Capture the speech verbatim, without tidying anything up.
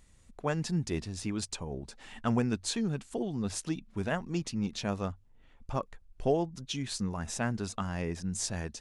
Quentin did as he was told, and when the two had fallen asleep without meeting each other, Puck poured the juice in Lysander's eyes and said,